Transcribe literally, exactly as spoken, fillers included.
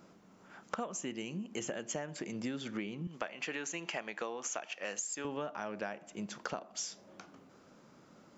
Cloud seeding is an attempt to induce rain by introducing chemicals such as silver iodide into clouds.